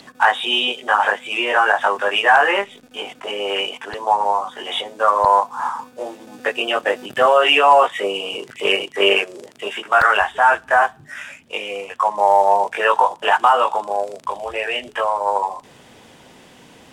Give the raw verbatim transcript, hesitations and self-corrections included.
Allí nos recibieron las autoridades, este, estuvimos leyendo un pequeño petitorio, se, se, se, se firmaron las actas, eh, como quedó plasmado como, como un evento